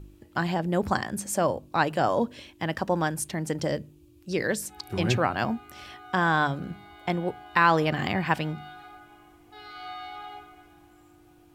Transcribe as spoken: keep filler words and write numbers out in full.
I have no plans. So I go, and a couple months turns into years oh, in right. Toronto. Um, and Allie and I are having